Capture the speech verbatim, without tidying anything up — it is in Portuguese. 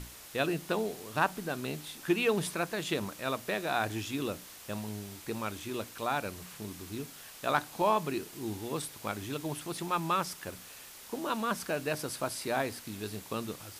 ela então rapidamente cria um estratagema. Ela pega a argila, é uma, tem uma argila clara no fundo do rio, ela cobre o rosto com a argila como se fosse uma máscara, como uma máscara dessas faciais que de vez em quando as